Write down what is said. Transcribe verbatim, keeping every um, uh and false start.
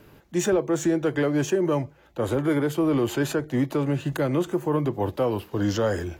dice la presidenta Claudia Sheinbaum, tras el regreso de los seis activistas mexicanos que fueron deportados por Israel.